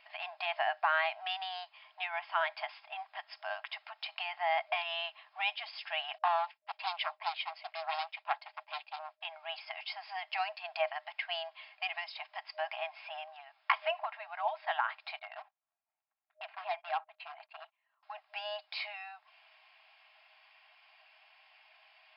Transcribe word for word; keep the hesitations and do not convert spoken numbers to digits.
endeavour by many neuroscientists in Pittsburgh to put together a registry of potential patients who'd be willing to participate in, in research. This is a joint endeavour between the University of Pittsburgh and C N U. I think what we would also like to do, if we had the opportunity, would be to